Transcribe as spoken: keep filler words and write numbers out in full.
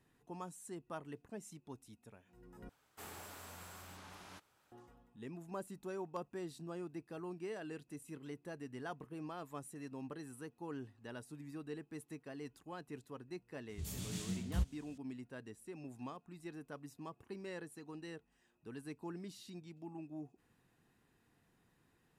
Commencez par les principaux titres. Les mouvements citoyens au Bapège Noyau de Kalongue alertent sur l'état de délabrement avancé de nombreuses écoles dans la sous-division de l'E P S T Calais trois en territoire de Calais. Selon Yorinya Birungu, militant de ces mouvements, plusieurs établissements primaires et secondaires, dont les écoles Mishingi Bulungu,